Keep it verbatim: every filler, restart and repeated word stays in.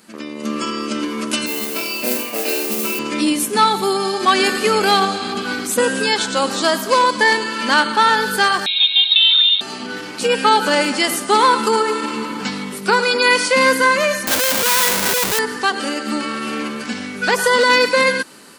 I znowu moje pióro sypnie szczodrze złotem na palcach. Cicho wejdzie spokój, w kominie się zaistnieje patyku. Weselej będzie.